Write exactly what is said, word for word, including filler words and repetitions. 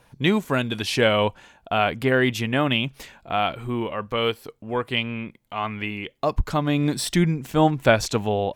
new friend of the show, uh, Gary Giannone, uh, who are both working on the upcoming Student Film Festival